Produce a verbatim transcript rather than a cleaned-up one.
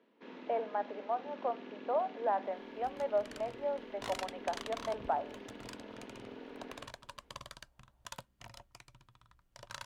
El matrimonio concitó la atención de los medios de comunicación del país.